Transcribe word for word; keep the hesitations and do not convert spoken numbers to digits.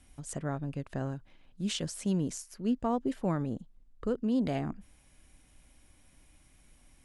said Robin Goodfellow. "You shall see me sweep all before me. Put me down."